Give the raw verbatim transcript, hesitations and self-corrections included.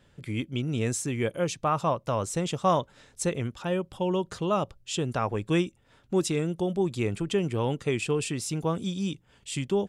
于明年四月二十八号到三十号在 Empire Polo Club 盛大回归。目前公布演出阵容可以说是星光熠熠，许多